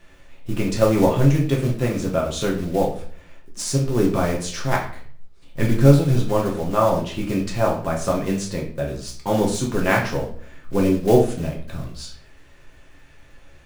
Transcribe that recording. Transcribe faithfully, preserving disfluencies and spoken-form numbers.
He can tell you a hundred different things about a certain wolf simply by its track. And because of his wonderful knowledge, he can tell by some instinct that is almost supernatural when a wolf night comes.